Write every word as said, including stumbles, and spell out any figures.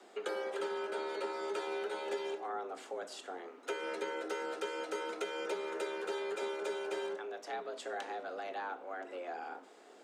are on the fourth string. And the tablature I have it laid out where the uh,